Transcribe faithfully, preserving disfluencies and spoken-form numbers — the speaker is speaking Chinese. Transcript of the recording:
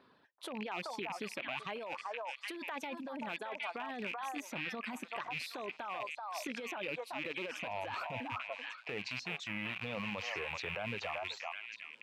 重要性是什么？还有就是大家一定都很想知道 Brian 是什么时候开始感受到世界上有橘的这个存在？对，其实橘没有那么玄，简单的讲就是